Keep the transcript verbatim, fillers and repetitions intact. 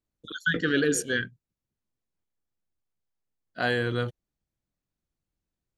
فاكر الاسم يعني. ايوه لا.